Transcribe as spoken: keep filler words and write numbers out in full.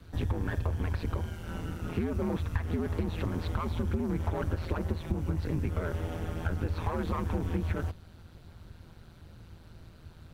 Net of Mexico. Here the most accurate instruments constantly record the slightest movements in the Earth, as this horizontal feature